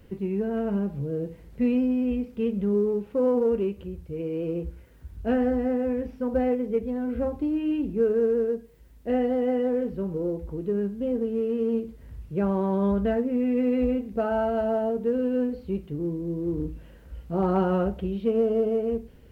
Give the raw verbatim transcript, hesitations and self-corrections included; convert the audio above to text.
Du Havre, puisqu'il nous faut les quitter, elles sont belles et bien gentilles, elles ont beaucoup de mérite. Il y en a une par-dessus tout à qui j'ai